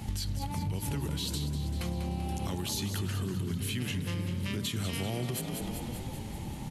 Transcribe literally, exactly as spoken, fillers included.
above the rest. Our secret herbal infusion lets you have all the